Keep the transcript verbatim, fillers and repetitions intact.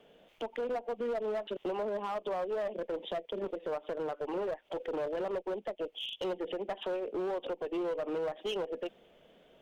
porque en la cotidianidad que no hemos dejado todavía de repensar qué es lo que se va a hacer en la comida, porque mi abuela me cuenta que en el sesenta fue hubo otro periodo también así, en ese